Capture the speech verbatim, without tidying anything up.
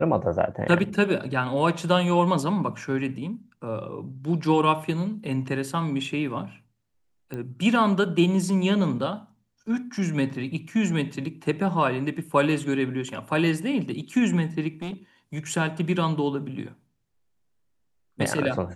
O da zaten yani. Tabii tabii. Yani o açıdan yormaz ama bak şöyle diyeyim. Ee, Bu coğrafyanın enteresan bir şeyi var. Ee, Bir anda denizin yanında üç yüz metrelik, iki yüz metrelik tepe halinde bir falez görebiliyorsun. Yani falez değil de iki yüz metrelik bir yükselti bir anda olabiliyor. Yani Mesela sonuçta